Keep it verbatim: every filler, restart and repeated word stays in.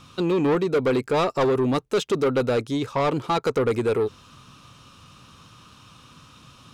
ಅನ್ನು ನೋಡಿದ ಬಳಿಕ ಅವರು ಮತ್ತಷ್ಟು ದೊಡ್ಡದಾಗಿ ಹಾರ್ನ್ ಹಾಕತೊಡಗಿದರು.